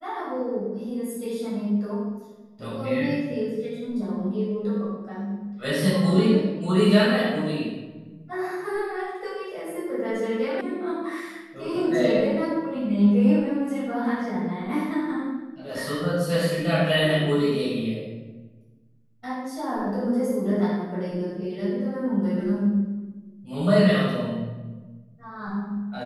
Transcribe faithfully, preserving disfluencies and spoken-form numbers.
ना वो hill station एक दो, तो ओके। मैं हिल स्टेशन जाऊंगी, वो तो पक्का। वैसे पुरी, और पुरी जाना है पुरी? तुम्हें कैसे पता चल गया मैं तो कि पता है। जगन्नाथ पुरी नहीं गई मैं, मुझे बाहर जाना है। अरे सूरत से सीधा ट्रेन है पुरी के लिए। अच्छा, तो मुझे सूरत आना पड़ेगा फिर, अभी तो मैं मुंबई में हूँ। मुंबई में हो तुम? हाँ।